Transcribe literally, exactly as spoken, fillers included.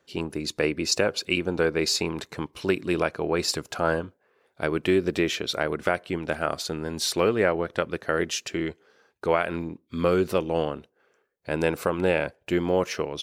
Taking these baby steps, even though they seemed completely like a waste of time, I would do the dishes, I would vacuum the house, and then slowly I worked up the courage to go out and mow the lawn. And then from there, do more chores,